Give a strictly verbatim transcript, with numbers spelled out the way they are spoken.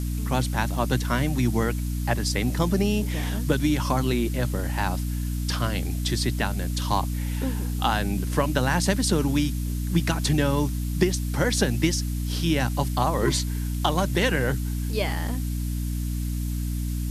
cross paths all the time. We work at the same company, yes. but we hardly ever have time to sit down and talk. Mm-hmm. And from the last episode, we we got to know this person, this here of ours, a lot better. Yeah.